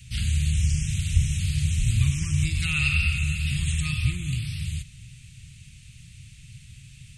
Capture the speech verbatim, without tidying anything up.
Bhagavad Gita, most of you